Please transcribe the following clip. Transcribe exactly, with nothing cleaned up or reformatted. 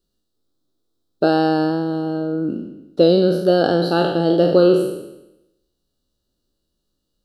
ف تمرين النص ده أنا مش عارفة هل ده كويس